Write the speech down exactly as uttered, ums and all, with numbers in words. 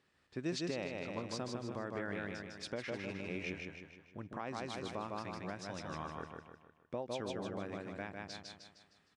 To this day, among some of the barbarians, especially in Asia, when prizes for boxing and wrestling are offered, belts are worn by the combatants.